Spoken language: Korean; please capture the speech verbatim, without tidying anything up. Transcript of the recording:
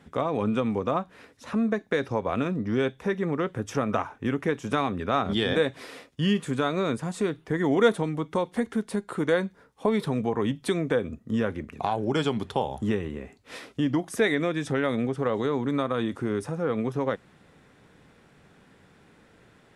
원전보다 삼백 배 더 많은 유해 폐기물을 배출한다. 이렇게 주장합니다. 그런데 예. 이 주장은 사실 되게 오래전부터 팩트체크된 허위 정보로 입증된 이야기입니다. 아, 오래전부터? 예, 예. 이 녹색 에너지 전략 연구소라고요. 우리나라 이 그 사설 연구소가